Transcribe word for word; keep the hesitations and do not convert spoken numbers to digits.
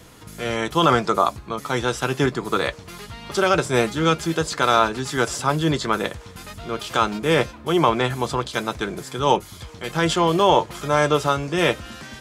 えー、トーナメントが開催されているということで、こちらがですね、じゅうがつついたちからじゅういちがつさんじゅうにちまでの期間で、もう今はね、もうその期間になってるんですけど、対象の船宿さんで、